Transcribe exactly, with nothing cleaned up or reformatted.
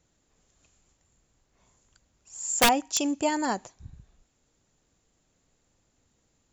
сайт чемпионат